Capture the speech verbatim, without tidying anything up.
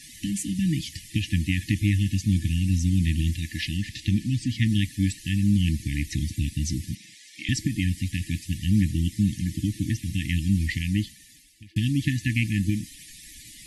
Das aber nicht. Das stimmt, die F D P hat es nur gerade so in den Landtag geschafft, damit muss sich Hendrik Wüst einen neuen Koalitionspartner suchen. Die S P D hat sich dafür zwar angeboten, eine GroKo ist aber eher unwahrscheinlich. Wahrscheinlicher ist dagegen ein Bündnis.